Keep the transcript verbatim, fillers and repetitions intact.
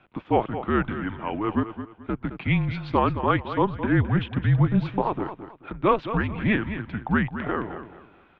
The thought occurred to him, however, that the king's son might someday wish to be with his father, and thus bring him into great peril.